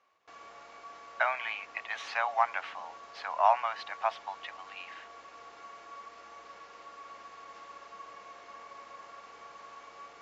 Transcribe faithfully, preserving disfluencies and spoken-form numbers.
Only it is so wonderful, so almost impossible to believe.